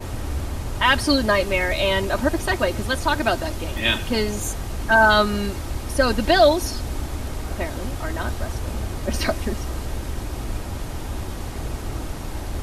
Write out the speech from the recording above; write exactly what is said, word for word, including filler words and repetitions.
absolute nightmare, and a perfect segue, because let's talk about that game. Yeah. Because, um, so the Bills, apparently, are not wrestling their starters.